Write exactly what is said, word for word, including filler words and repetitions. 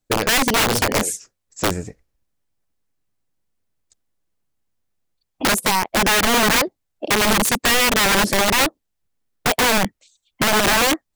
Pero, ¿puedes decir las opciones? Sí, sí, sí. Está el gobierno rural, el ejército revolucionario, eh, la marina,